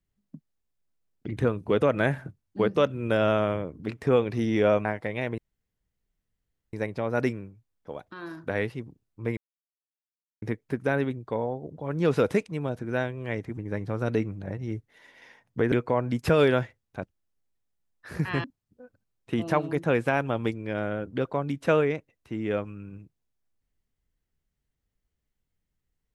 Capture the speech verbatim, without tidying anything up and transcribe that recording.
Bình thường cuối tuần đấy, cuối Ừ. tuần ờ, bình thường thì ờ, là cái ngày mình dành cho gia đình các bạn. À. Đấy thì mình thực thực ra thì mình có cũng có nhiều sở thích, nhưng mà thực ra ngày thì mình dành cho gia đình đấy, thì bây giờ đưa con đi chơi thôi thật. À. Thì trong cái Ừ. thời gian mà mình ờ, đưa con đi chơi ấy thì ờm,